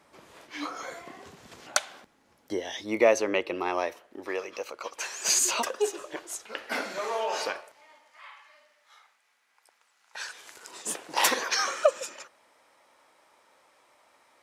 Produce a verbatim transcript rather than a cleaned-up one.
Yeah, you guys are making my life really difficult. so, Sorry.